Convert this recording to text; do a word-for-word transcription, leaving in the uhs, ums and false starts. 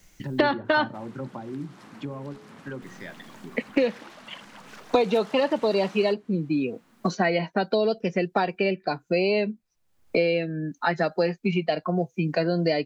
tal de viajar a otro país, yo hago lo que sea. Pues yo creo que podrías ir al Quindío. O sea, ya está todo lo que es el Parque del Café. Eh, allá puedes visitar como fincas donde hay